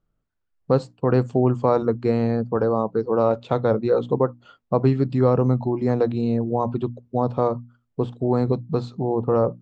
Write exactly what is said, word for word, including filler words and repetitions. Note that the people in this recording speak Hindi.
बस थोड़े फूल फाल लग गए हैं, थोड़े वहां पे थोड़ा अच्छा कर दिया उसको, बट अभी भी दीवारों में गोलियां लगी हैं। वहां पे जो कुआं था, उस कुएं को बस वो थोड़ा